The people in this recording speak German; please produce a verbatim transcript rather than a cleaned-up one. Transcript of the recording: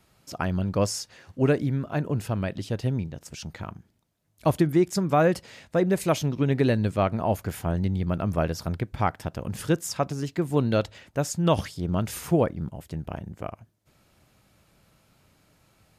Eimern goss oder ihm ein unvermeidlicher Termin dazwischen kam. Auf dem Weg zum Wald war ihm der flaschengrüne Geländewagen aufgefallen, den jemand am Waldesrand geparkt hatte, und Fritz hatte sich gewundert, dass noch jemand vor ihm auf den Beinen war.